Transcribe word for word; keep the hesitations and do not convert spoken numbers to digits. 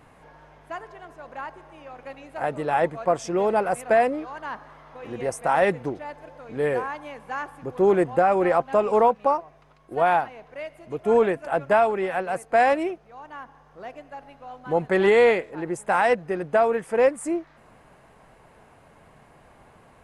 ادي لاعيبه برشلونه الاسباني اللي بيستعدوا لبطوله دوري ابطال اوروبا وبطوله الدوري الاسباني. مونبلييه اللي بيستعد للدوري الفرنسي.